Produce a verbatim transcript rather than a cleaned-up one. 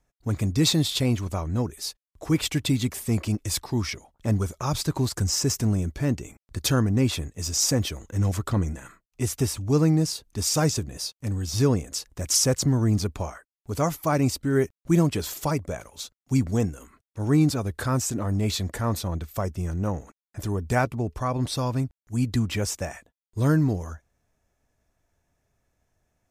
When conditions change without notice, quick strategic thinking is crucial. And with obstacles consistently impending, determination is essential in overcoming them. It's this willingness, decisiveness, and resilience that sets Marines apart. With our fighting spirit, we don't just fight battles, we win them. Marines are the constant our nation counts on to fight the unknown. And through adaptable problem solving, we do just that. Learn more